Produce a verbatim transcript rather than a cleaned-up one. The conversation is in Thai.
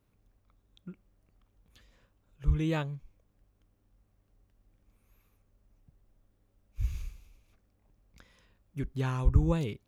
รู้หรือยังหยุดยาวด้วย